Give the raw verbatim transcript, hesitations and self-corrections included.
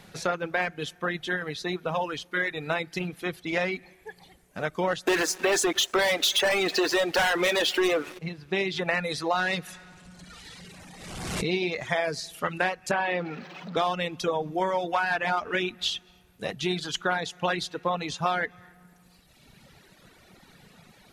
Southern Baptist preacher, received the Holy Spirit in nineteen fifty-eight. And of course, this, this experience changed his entire ministry, of his vision and his life. He has, from that time, gone into a worldwide outreach that Jesus Christ placed upon his heart.